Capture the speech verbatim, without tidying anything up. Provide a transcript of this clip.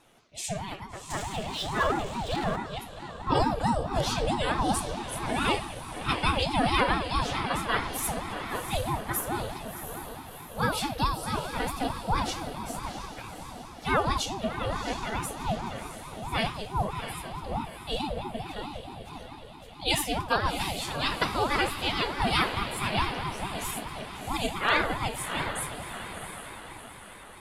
В общем-то, зайка растет очень быстро. Я очень люблю это растение. Зайки красоту и любят. Если в голове еще нет такого растения, то я советую завести. Будет радовать сердце.